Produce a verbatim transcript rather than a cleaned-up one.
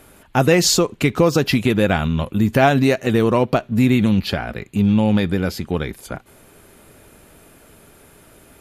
Adesso che cosa ci chiederanno l'Italia e l'Europa di rinunciare in nome della sicurezza?